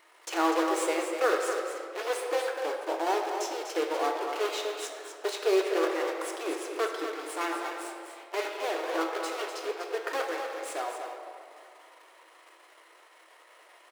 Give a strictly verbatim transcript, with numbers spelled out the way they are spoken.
Talbot was sent first and was thankful for all the tea table occupations, which gave her an excuse for keeping silence, and him an opportunity of recovering himself.